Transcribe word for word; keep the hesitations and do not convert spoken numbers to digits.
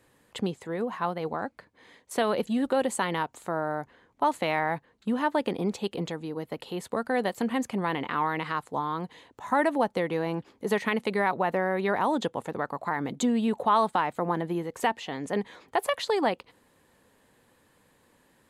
me through how they work. So if you go to sign up for welfare, you have like an intake interview with a caseworker that sometimes can run an hour and a half long. Part of what they're doing is they're trying to figure out whether you're eligible for the work requirement. Do you qualify for one of these exceptions? And that's actually like